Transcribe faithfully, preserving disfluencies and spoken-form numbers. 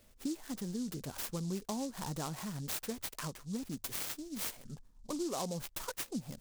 He had eluded us when we all had our hands stretched out ready to seize him, when we were almost touching him.